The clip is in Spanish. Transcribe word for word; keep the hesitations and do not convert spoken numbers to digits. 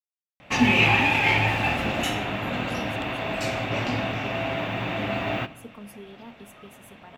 Se considera especie separada.